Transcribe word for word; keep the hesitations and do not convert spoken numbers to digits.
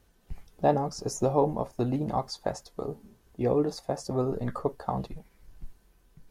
Lenox is the home of the Lean Ox Festival, the oldest festival in Cook County.